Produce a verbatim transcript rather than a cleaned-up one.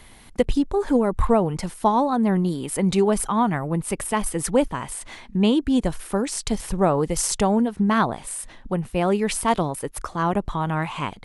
The people who are prone to fall on their knees and do us honor when success is with us may be the first to throw the stone of malice when failure settles its cloud upon our head.